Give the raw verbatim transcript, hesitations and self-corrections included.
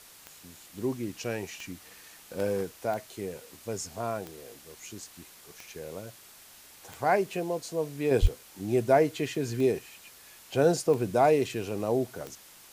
w drugiej części takie wezwanie do wszystkich w Kościele: trwajcie mocno w wierze, nie dajcie się zwieść. Często wydaje się, że nauka